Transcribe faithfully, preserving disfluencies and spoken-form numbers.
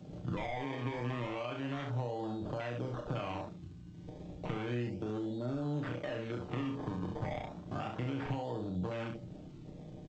Daddy gave me a rod in a hole inside the car to read the names of the people in the car. After this hole is blank,